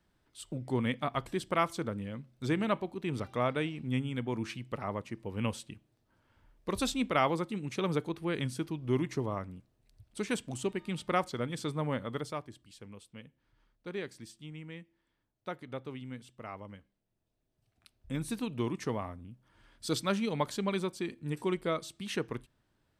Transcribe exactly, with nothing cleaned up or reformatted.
s úkony a akty správce daně, zejména pokud jim zakládají, mění nebo ruší práva či povinnosti. Procesní právo za tím účelem zakotvuje institut doručování, což je způsob, jakým správce daně seznamuje adresáty s písemnostmi, tedy jak s listínými, tak datovými zprávami. Institut doručování se snaží o maximalizaci několika spíše proti